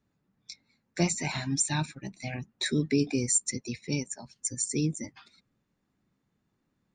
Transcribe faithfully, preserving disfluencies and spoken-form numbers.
West Ham suffered their two biggest defeats of the season.